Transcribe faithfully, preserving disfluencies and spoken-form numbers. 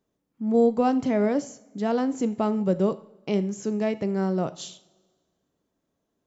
Moh Guan Terrace Jalan Simpang Bedok and Sungei Tengah Lodge